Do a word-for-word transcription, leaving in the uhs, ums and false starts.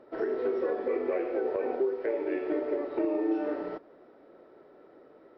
Princess of the night will hunt for candy to consume.